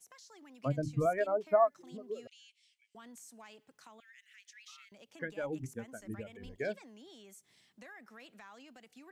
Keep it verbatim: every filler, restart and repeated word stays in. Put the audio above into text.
especially when you get into skincare, clean beauty, one swipe, color, and hydration, it can get expensive, right? And I mean, even these, they're a great value, but if you were